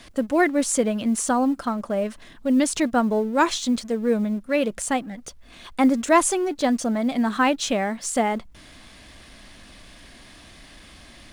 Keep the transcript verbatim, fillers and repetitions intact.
The board were sitting in solemn conclave when Mister Bumble rushed into the room in great excitement, and addressing the gentleman in the high chair, said,